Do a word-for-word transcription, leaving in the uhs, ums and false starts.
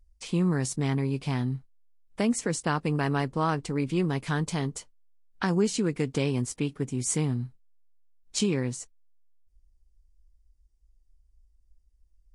humorous manner you can. Thanks for stopping by my blog to review my content. I wish you a good day and speak with you soon. Cheers.